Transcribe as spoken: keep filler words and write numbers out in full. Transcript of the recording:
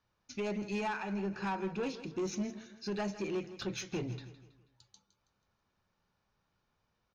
Es werden eher einige Kabel durchgebissen, sodass die Elektrik spinnt.